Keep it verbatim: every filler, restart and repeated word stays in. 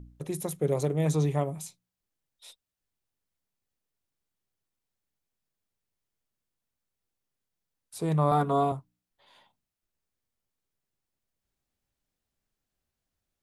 artistas, pero hacerme eso sí jamás. Sí, no da, no da.